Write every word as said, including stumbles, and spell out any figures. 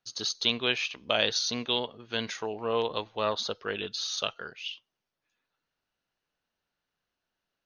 is distinguished by a single ventral row of well-separated suckers.